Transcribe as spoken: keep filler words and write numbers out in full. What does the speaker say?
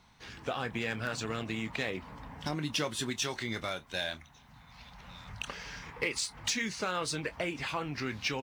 that I B M has around the U K. How many jobs are we talking about there? It's two thousand eight hundred jobs.